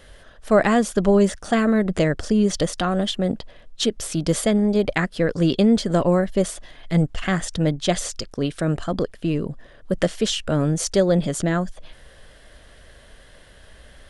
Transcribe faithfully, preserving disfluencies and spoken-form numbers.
For as the boys clamored their pleased astonishment, Gypsy descended accurately into the orifice and passed majestically from public view, with the fishbone still in his mouth.